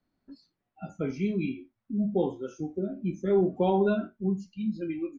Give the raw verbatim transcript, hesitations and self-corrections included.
Afegiu-hi un pols de sucre i feu-ho coure uns quinze minuts més.